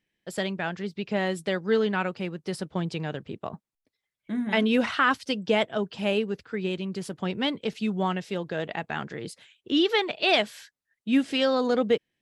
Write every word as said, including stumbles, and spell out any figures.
setting boundaries because they're really not okay with disappointing other people. Mm-hmm. And you have to get okay with creating disappointment if you want to feel good at boundaries, even if you feel a little bit